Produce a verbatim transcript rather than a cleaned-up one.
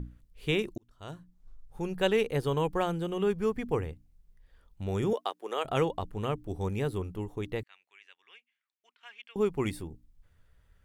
সেই উৎসাহ সোনকালেই এজনৰ পৰা আনজনলৈ বিয়পি পৰে! ময়ো আপোনাৰ আৰু আপোনাৰ পোহনীয়া জন্তুৰ সৈতে কাম কৰি যাবলৈ উৎসাহিত হৈ পৰিছোঁ!